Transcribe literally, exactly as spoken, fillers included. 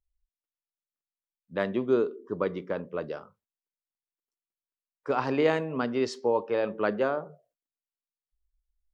dan juga kebajikan pelajar. Keahlian Majlis Perwakilan Pelajar